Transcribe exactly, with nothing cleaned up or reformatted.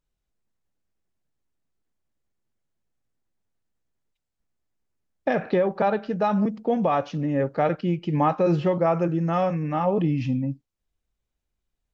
É, porque é o cara que dá muito combate, né? É o cara que, que mata as jogadas ali na, na origem, né?